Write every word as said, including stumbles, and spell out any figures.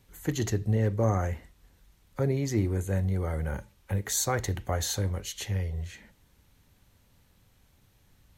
fidgeted nearby, uneasy with their new owner and excited by so much change.